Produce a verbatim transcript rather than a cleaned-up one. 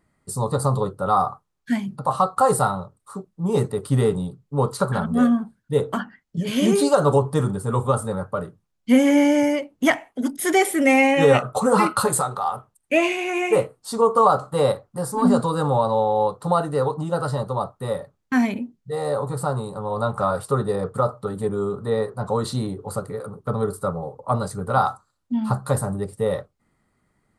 そのお客さんのとこ行ったら、はい。やっぱ八海山ふ見えて綺麗に、もう近くなんで、あで、あ、あ、ゆ雪えが残ってるんですね、ろくがつでもやっぱり。ー、えー、いや、鬱ですいやいや、ね。これが八海山か。ええで、仕事終わって、で、その日はーうん、当然もう、あの、泊まりでお新潟市内に泊まって、はい。で、お客さんに、あの、なんか一人でプラッと行ける、で、なんか美味しいお酒が飲めるって言ったらもう案内してくれたら、うん。八海山にできて、